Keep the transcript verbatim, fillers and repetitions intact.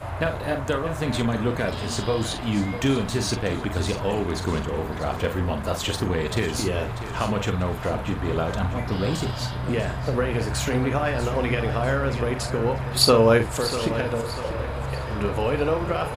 Now, um, there are other things you might look at. I suppose you do anticipate, because you always go into overdraft every month. That's just the way it is. Yeah. How much of an overdraft you'd be allowed and what the rate is. Yeah, the rate is extremely high and only getting higher as rates go up. So I firstly so I don't, to avoid an overdraft.